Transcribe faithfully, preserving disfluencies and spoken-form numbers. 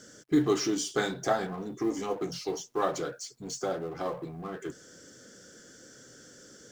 People should spend time on improving open source projects instead of helping market.